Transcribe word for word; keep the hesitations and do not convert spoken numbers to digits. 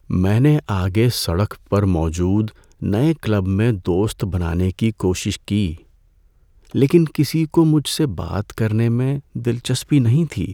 میں نے آگے سڑک پر موجود نئے کلب میں دوست بنانے کی کوشش کی لیکن کسی کو مجھ سے بات کرنے میں دلچسپی نہیں تھی۔